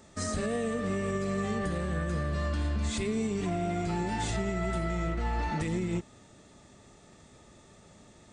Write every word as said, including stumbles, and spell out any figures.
Seninle şirin şirin değil.